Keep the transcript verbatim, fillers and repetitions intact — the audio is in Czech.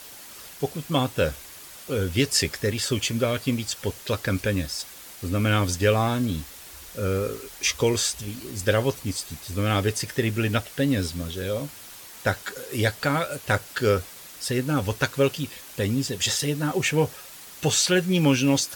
Pokud máte věci, které jsou čím dál tím víc pod tlakem peněz, to znamená vzdělání, školství, zdravotnictví, to znamená věci, které byly nad penězma, že jo? Tak, jaká, tak se jedná o tak velký peníze, že se jedná už o poslední možnost,